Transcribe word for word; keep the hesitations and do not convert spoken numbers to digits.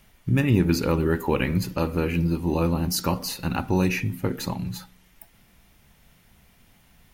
Many of his early recordings are versions of Lowland Scots and Appalachian folk songs.